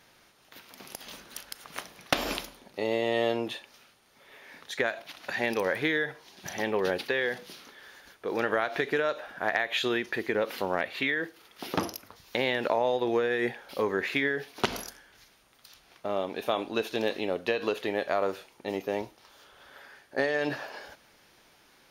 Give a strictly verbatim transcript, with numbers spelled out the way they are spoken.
And it's got a handle right here, a handle right there. But whenever I pick it up, I actually pick it up from right here and all the way over here. Um, if I'm lifting it, you know, deadlifting it out of anything. And